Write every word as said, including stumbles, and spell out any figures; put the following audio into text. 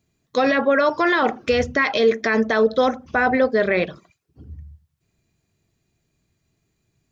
Colaboró con la orquesta el cantautor Pablo Guerrero.